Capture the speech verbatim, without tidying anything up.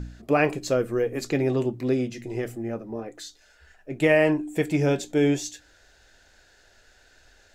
blankets over it, it's getting a little bleed you can hear from the other mics. Again, fifty hertz boost.